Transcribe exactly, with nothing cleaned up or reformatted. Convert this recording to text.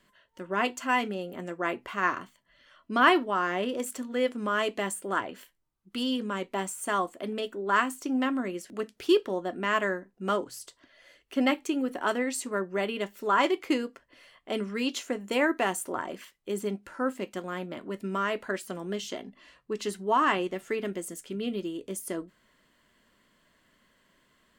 the right timing, and the right path. My why is to live my best life, be my best self, and make lasting memories with people that matter most. Connecting with others who are ready to fly the coop and reach for their best life is in perfect alignment with my personal mission, which is why the Freedom Business community is so